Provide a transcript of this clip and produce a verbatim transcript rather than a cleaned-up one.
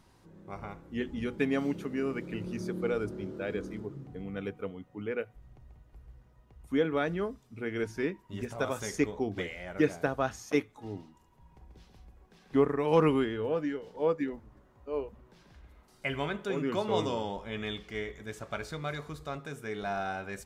Ajá. Y, y yo tenía mucho miedo de que el gis se fuera a despintar y así, porque tengo una letra muy culera. Fui al baño, regresé y, y ya estaba, estaba seco, güey. Ya estaba seco. Qué horror, güey. Odio, odio. Oh. El momento odio incómodo el en el que desapareció Mario justo antes de la despedida